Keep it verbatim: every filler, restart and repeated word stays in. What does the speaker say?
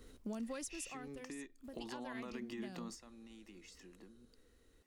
One voice was Arthur's, but the other I didn't know. Geri dönsem neyi değiştirirdim?